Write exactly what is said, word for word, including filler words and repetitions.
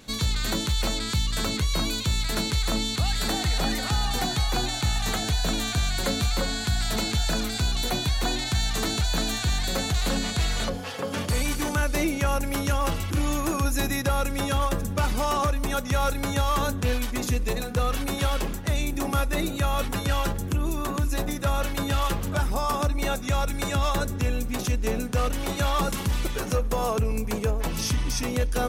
عید اومده یار میاد، روز دیدار میاد، بهار میاد یار میاد، دل پیش دلدار میاد. عید اومده یار میاد، روز دیدار میاد، بهار میاد یار میاد، دل پیش دلدار میاد. بذار بارون بیاد، شیشه غم